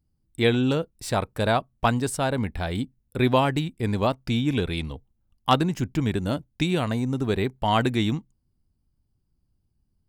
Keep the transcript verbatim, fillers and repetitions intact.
എള്ള്, ശർക്കര, പഞ്ചസാര മിഠായി, റിവാടി എന്നിവ തീയിൽ എറിയുന്നു, അതിനു ചുറ്റുമിരുന്ന് തീ അണയുന്നതുവരെ പാടുകയും